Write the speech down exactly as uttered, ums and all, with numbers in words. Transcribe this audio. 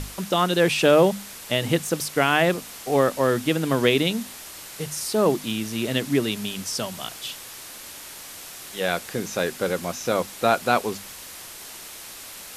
jumped onto their show and hit subscribe or, or given them a rating, it's so easy and it really means so much. Yeah, I couldn't say it better myself. That that was